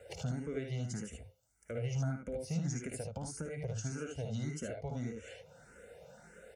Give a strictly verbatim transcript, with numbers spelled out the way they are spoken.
to nepovie dieťaťu. Rodič má pocit, že keď sa postaví pre šesťročné dieťa a povie